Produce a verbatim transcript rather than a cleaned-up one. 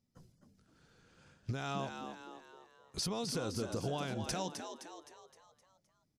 Now, now Simone says that the Hawaiian tel-